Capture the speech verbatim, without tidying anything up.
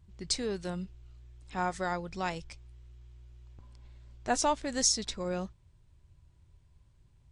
the two of them however I would like. That's all for this tutorial.